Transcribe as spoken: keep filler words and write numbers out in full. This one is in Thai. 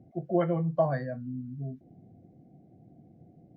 กูกลัวโดนต่อยอ่ะมึงดู